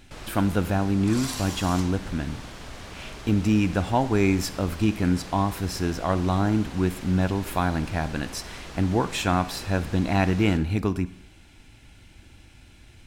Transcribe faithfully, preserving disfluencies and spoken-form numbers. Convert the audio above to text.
From the Valley News by John Lipman. Indeed, the hallways of Geekin's offices are lined with metal filing cabinets, and workshops have been added in higgledy